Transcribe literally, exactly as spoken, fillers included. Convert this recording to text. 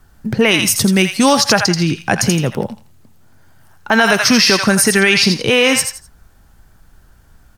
place to make your strategy attainable. Another crucial consideration is